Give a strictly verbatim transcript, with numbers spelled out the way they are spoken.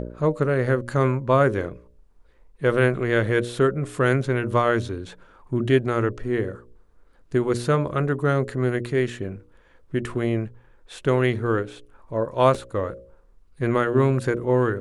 How could I have come by them? Evidently I had certain friends and advisers who did not appear. There was some underground communication between Stonyhurst or Oscott and my rooms at Oriel.